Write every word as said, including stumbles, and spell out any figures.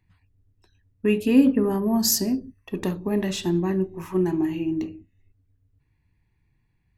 Wiki hii Jumamosi tutakwenda shambani kuvuna mahindi.